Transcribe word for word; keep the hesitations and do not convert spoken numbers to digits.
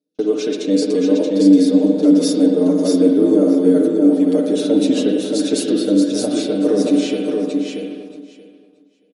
Czego chrześcijaństwo, no optymizmu tradycyjnego, alleluja, ale jak to mówi papież Franciszek, z Chrystusem zawsze rodzi się, rodzi się.